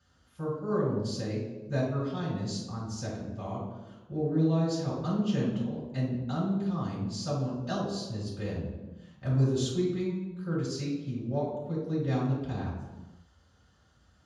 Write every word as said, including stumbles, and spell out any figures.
For her own sake, that her Highness, on second thought, will realize how ungentle and unkind someone else has been." And with a sweeping courtesy he walked quickly down the path.